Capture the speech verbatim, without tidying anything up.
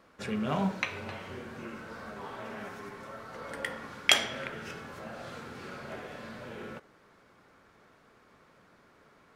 Three mil.